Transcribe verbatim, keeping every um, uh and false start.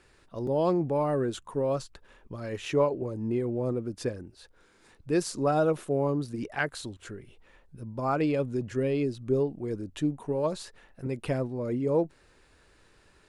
A long bar is crossed by a short one near one of its ends. This latter forms the axle tree. The body of the dray is built where the two cross and the cattle are yoked.